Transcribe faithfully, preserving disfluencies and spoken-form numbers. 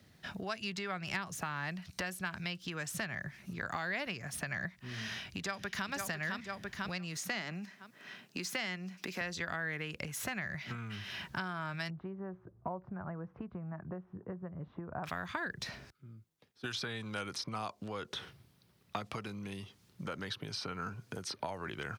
What you do on the outside does not make you a sinner. You're already a sinner. Mm. You don't become you a don't sinner become, don't become, when you sin. You sin because you're already a sinner. Mm. Um, and Jesus ultimately was teaching that this is an issue of our heart. Mm. So you're saying that it's not what I put in me that makes me a sinner. It's already there.